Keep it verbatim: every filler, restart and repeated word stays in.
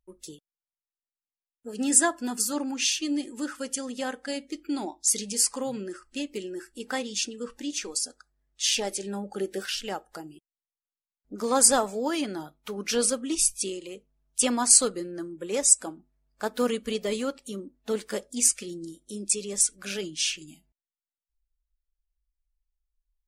руки. Внезапно взор мужчины выхватил яркое пятно среди скромных пепельных и коричневых причесок, тщательно укрытых шляпками. Глаза воина тут же заблестели тем особенным блеском, который придает им только искренний интерес к женщине.